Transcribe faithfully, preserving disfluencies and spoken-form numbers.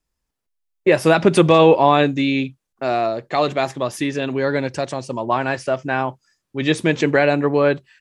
Yeah, so that puts a bow on the uh, college basketball season. We are going to touch on some Illini stuff now. We just mentioned Brad Underwood.